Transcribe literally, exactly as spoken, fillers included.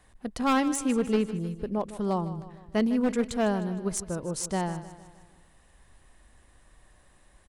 At times he would leave me, but not for long. Then he would return and whisper or stare.